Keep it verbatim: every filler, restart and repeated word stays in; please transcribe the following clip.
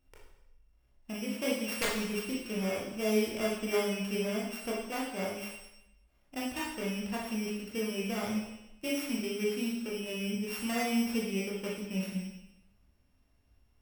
And this way discovery defeat to her, very overwhelming to her, stopped likewise. And Catherine, touching this peculiar gun, instantly refused putting her in the smiling period of recognition.